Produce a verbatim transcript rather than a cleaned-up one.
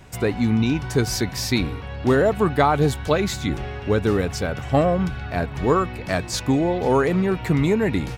that you need to succeed wherever God has placed you, whether it's at home, at work, at school, or in your community.